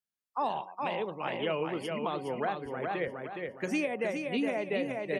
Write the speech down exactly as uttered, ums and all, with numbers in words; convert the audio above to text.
Oh, man, it was like, yo, it was, you might as well rap it right there, right there. Because he had that, he had that, that,